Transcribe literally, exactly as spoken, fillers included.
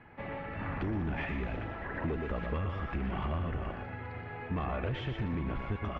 دون حيل، للطباخة مهارة، مع رشة من الثقة